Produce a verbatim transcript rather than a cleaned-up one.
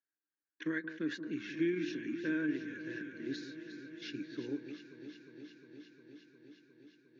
Breakfast is usually earlier than this, she thought.